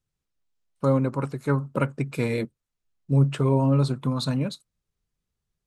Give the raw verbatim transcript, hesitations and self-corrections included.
Fue un deporte que practiqué mucho en los últimos años.